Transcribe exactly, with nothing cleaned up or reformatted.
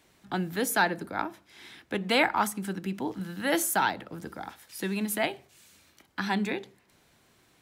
on this side of the graph, but they're asking for the people this side of the graph. So we're going to say one hundred